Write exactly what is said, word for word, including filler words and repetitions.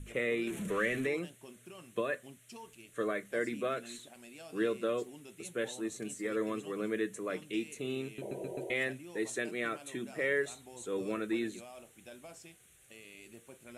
K branding, but for like thirty bucks, real dope, especially since the other ones were limited to like eighteen. And they sent me out two pairs, so one of these